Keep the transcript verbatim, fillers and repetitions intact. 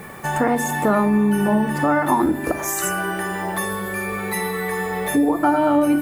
Press the motor on plus. Wow,